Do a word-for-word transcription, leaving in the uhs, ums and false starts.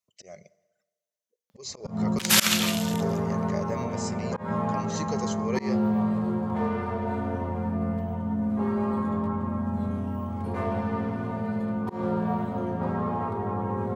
يعني بص هو كقصة يعني كأداء ممثلين كموسيقى تصويرية